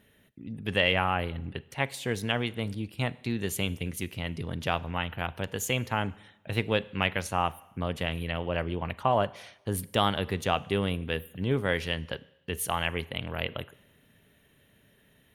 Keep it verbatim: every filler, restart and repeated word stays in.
with A I and with textures and everything, you can't do the same things you can do in Java Minecraft. But at the same time, I think what Microsoft, Mojang, you know, whatever you want to call it, has done a good job doing with the new version, that it's on everything, right? Like